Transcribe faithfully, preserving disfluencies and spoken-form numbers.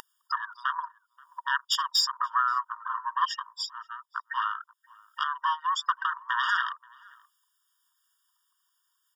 actions somewhere in the relations and we use the term